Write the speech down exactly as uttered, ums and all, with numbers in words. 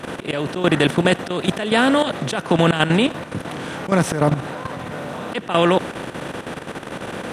e autori del fumetto italiano, Giacomo Nanni. Buonasera. E Paolo